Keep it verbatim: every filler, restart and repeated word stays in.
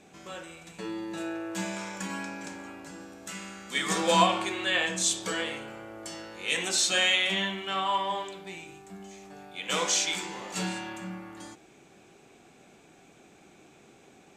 We were walking that spring in the sand on the beach. You know she was